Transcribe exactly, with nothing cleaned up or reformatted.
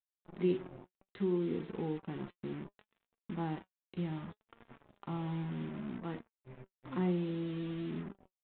the two years old kind of thing. But yeah, um, but I